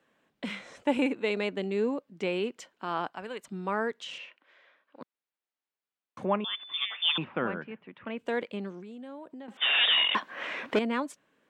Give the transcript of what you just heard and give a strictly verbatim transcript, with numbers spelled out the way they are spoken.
they they made the new date. Uh, I believe it's March twenty-third. twentieth through twenty-third in Reno, Nevada. They announced